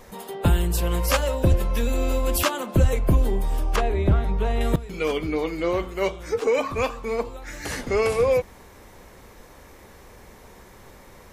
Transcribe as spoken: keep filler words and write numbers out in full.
I ain't tryna tell you what to do, we're tryna play cool. Baby, I ain't playing with you. No, no, no, no.